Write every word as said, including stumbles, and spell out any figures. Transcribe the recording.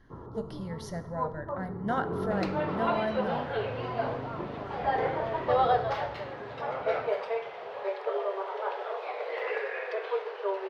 "Look here," said Robert, "I'm not frightened. No, I'm not."